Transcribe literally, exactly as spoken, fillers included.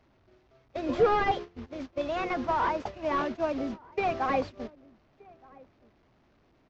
Enjoy this banana bar ice cream. I'll enjoy this big ice cream.